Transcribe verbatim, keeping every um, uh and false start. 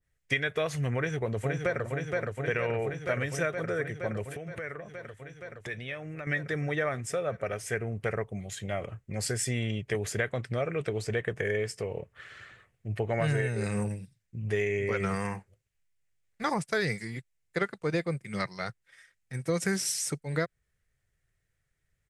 tiene todas sus memorias de cuando fue un perro, fue un perro, pero también se da cuenta de que cuando fue un perro tenía una mente muy avanzada para ser un perro como si nada. No sé si te gustaría continuarlo o te gustaría que te dé esto un poco más de, Mm, de... bueno, no, está bien. Yo creo que podría continuarla. Entonces, supongamos